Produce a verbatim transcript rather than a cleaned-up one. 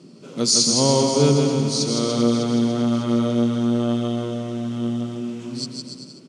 أصحاب الإنسان